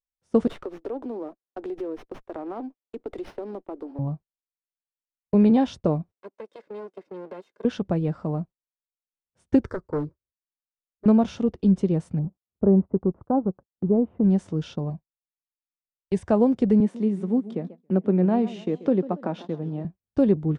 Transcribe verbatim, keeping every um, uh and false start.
Софочка вздрогнула, огляделась по сторонам и потрясенно подумала. У меня что, от таких мелких неудач крыша поехала? Стыд какой! Но маршрут интересный. Про институт сказок я еще не слышала. Из колонки донеслись звуки, напоминающие то ли покашливание, то ли бульканье.